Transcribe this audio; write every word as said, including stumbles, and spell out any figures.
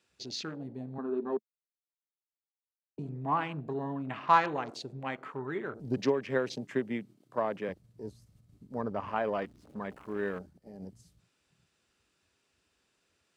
This has certainly been one of the most mind-blowing highlights of my career. The George Harrison Tribute Project is one of the highlights of my career, and it's